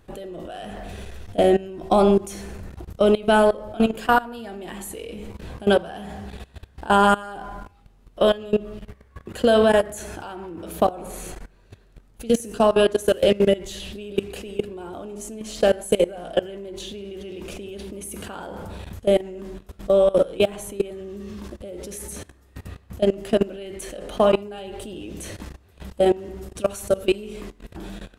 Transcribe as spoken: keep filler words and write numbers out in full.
dim o fe. Um, ond o'n i fel, o'n i'n canu am Iesu yn o fe. A o'n i'n clywed am y ffordd. Fi jyst yn cofio jyst yr image really clir ma. O'n i jyst yn eistedd sydd yr image really, really clir nes i cael um, o Iesu yn uh, just yn cymryd y poen na i gyd um, drosto fi.